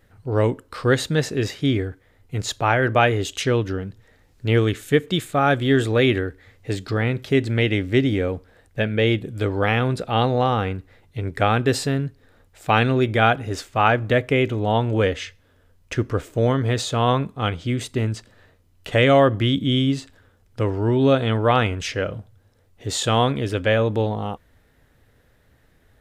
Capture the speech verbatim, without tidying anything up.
wrote Christmas is Here, inspired by his children. Nearly fifty-five years later, his grandkids made a video that made the rounds online, and Gondason finally got his five-decade-long wish to perform his song on Houston's K R B E's The Rula and Ryan Show. His song is available on